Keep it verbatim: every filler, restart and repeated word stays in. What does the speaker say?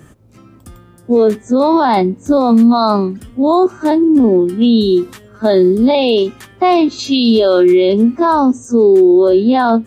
我昨晚做梦，我很努力，很累，但是有人告诉我要